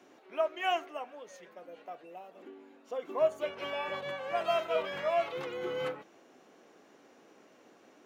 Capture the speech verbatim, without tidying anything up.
Lo mío es la música de tablado. Soy José Claro de la Reunión.